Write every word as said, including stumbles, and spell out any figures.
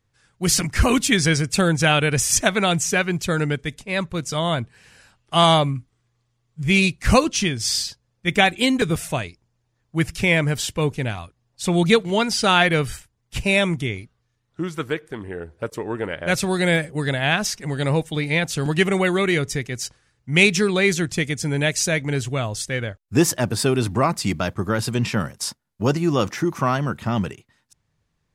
with some coaches, as it turns out, at a seven-on-seven tournament that Cam puts on. Um, the coaches that got into the fight with Cam have spoken out. So we'll get one side of Camgate. Who's the victim here? That's what we're going to ask. That's what we're going to we're going to ask, and we're going to hopefully answer. And we're giving away rodeo tickets, Major Laser tickets in the next segment as well. Stay there. This episode is brought to you by Progressive Insurance. Whether you love true crime or comedy,